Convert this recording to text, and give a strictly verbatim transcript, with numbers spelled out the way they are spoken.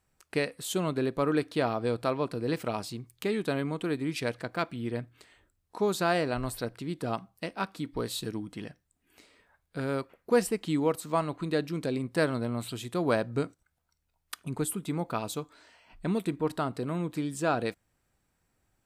che sono delle parole chiave o talvolta delle frasi che aiutano il motore di ricerca a capire cosa è la nostra attività e a chi può essere utile. Uh, queste keywords vanno quindi aggiunte all'interno del nostro sito web. In quest'ultimo caso è molto importante non utilizzare